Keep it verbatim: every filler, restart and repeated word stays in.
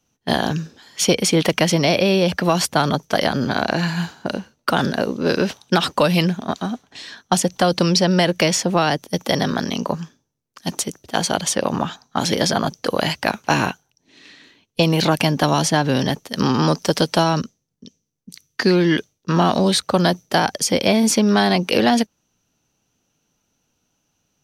siltä käsin ei ehkä vastaanottajan kan, nahkoihin asettautumisen merkeissä, vaan että et enemmän niin kuin, että sit pitää saada se oma asia sanottua ehkä vähän ei niin rakentavaa sävyyn. Et, mutta tota, kyllä mä uskon, että se ensimmäinen, yleensä